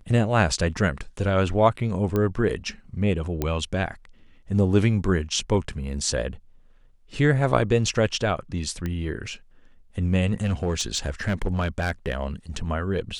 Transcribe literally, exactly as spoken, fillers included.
And at last I dreamt that I was walking over a bridge made of a whale's back, and the living bridge spoke to me and said, "Here have I been stretched out these three years, and men and horses have trampled my back down into my ribs.